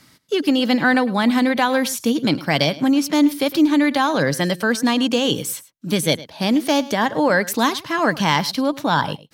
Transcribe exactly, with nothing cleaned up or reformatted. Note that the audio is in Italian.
You can even earn a one hundred dollars statement credit when you spend fifteen hundred dollars in the first ninety days. Visit PenFed.org slash PowerCash to apply.